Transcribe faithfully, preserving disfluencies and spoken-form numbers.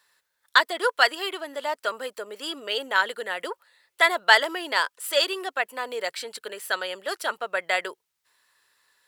అతడు పదిహేడు వందల తొంభై తొమ్మిది మే నాలుగు నాడు తన బలమైన సేరింగపట్నాన్ని రక్షించుకునే సమయంలో చంపబడ్డాడు.